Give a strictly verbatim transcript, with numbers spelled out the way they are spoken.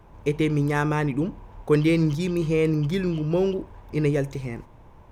ete mi ñamani ɗum ko nden jimi hen gilgu mawgu ina yalti hen